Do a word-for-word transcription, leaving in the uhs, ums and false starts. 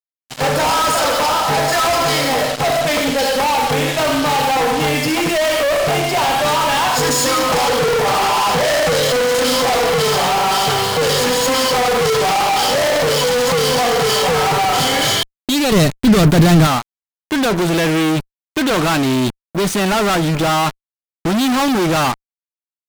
ပြီးခဲ့တဲ့တွတ်တော်တက်တန်းကတွတ်တော်ကိုယ်စားလှယ်တွေတွတ်တော်ကနေဝေစင်လာစာယူတာဝန်ကြီးဟောင်းတွေက